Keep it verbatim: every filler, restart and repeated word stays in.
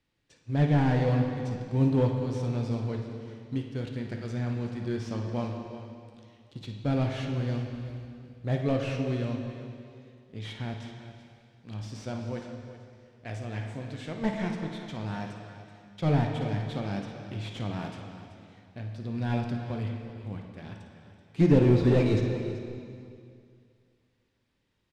megálljon, kicsit gondolkozzon azon, hogy mik történtek az elmúlt időszakban, kicsit belassuljon, meglassuljon, és hát azt hiszem, hogy ez a legfontosabb, meg hát, hogy család. Család, család, család és család. Nem tudom, nálatok, Pali, hogy tehát? Kiderült, hogy egész